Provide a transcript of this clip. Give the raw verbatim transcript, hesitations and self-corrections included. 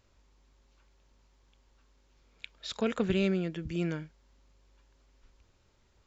сколько времени дубина